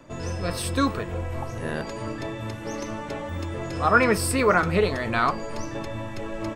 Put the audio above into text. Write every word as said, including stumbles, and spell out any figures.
That's stupid. Yeah. I don't even see what I'm hitting right now.